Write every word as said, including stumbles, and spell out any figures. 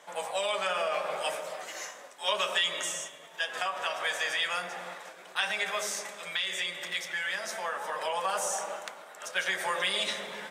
Of all the of all the things that helped us with this event, I think it was an amazing experience for, for all of us, especially for me.